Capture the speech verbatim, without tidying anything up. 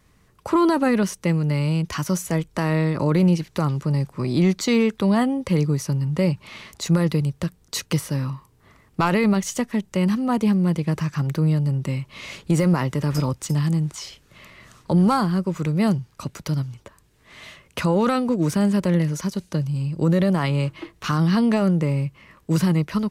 코로나 바이러스 때문에 다섯 살 딸 어린이집도 안 보내고 일주일 동안 데리고 있었는데 주말 되니 딱 죽겠어요. 말을 막 시작할 땐 한마디 한마디가 다 감동이었는데 이젠 말대답을 어찌나 하는지. 엄마 하고 부르면 겁부터 납니다. 겨울왕국 우산 사달래서 사줬더니 오늘은 아예 방 한가운데 우산을 펴놓고